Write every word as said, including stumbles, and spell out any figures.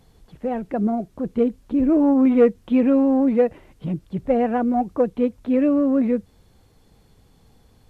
Faire que mon côté qui rouille, qui rouille, j'ai un petit fer à mon côté qui rouille.